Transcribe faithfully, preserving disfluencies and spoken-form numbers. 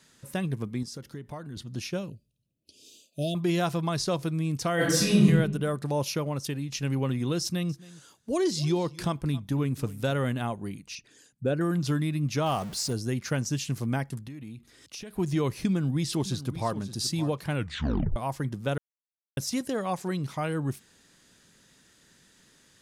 Thank them for being such great partners with the show. On behalf of myself and the entire team here at the Derek Duvall Show, I want to say to each and every one of you listening, what is your company doing for veteran outreach? Veterans are needing jobs as they transition from active duty. Check with your human resources human department resources to see department. what kind of job they're offering to veterans and see if they're offering higher. Ref-